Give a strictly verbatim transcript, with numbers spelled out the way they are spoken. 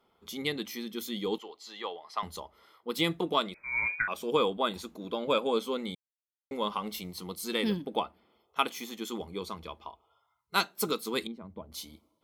今天的趋势就是由左至右往上走。我今天不管你法说会，我不管你是股东会，或者说你新闻行情什么之类的，嗯、不管它的趋势就是往右上角跑。那这个只会影响短期，